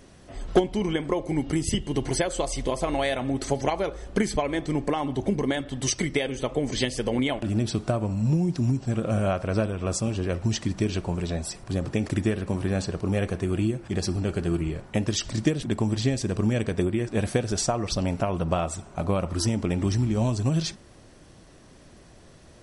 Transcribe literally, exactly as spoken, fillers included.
Contudo, lembrou que no princípio do processo a situação não era muito favorável, principalmente no plano do cumprimento dos critérios da convergência da União. A Guiné-Bissau estava muito, muito atrasada em relação a alguns critérios da convergência. Por exemplo, tem critérios de convergência da primeira categoria e da segunda categoria. Entre os critérios de convergência da primeira categoria refere-se a saldo orçamental da base. Agora, por exemplo, em dois mil e onze, nós